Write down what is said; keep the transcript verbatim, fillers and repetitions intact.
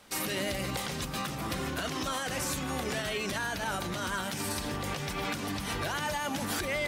Amar es una y nada más. A la mujer